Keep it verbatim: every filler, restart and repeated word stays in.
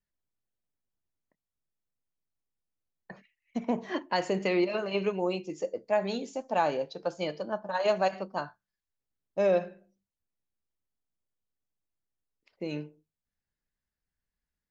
A Santeria eu lembro muito. Isso- Pra mim, isso é praia. Tipo assim, eu tô na praia, vai tocar. Ah, sim.